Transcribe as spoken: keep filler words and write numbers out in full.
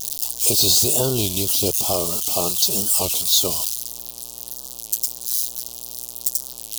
It is the only nuclear power plant in Arkansas.